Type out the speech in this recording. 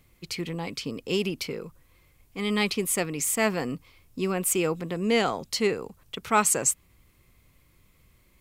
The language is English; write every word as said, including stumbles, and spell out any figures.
to nineteen eighty-two. And in nineteen seventy-seven, U N C opened a mill, too, to process